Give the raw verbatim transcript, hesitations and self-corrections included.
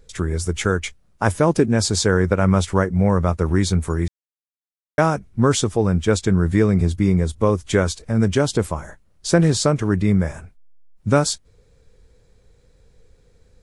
history as the Church, I felt it necessary that I must write more about the reason for Easter. God, merciful and just in revealing His being as both just and the justifier, sent His Son to redeem man. Thus,